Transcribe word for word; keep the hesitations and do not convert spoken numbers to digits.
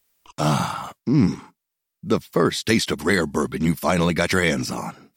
Ah, mmm. The first taste of rare bourbon you finally got your hands on.